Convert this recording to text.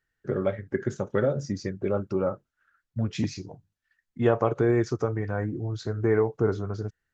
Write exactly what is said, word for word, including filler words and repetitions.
pero la gente que está afuera sí siente la altura muchísimo. Y aparte de eso también hay un sendero, pero eso no es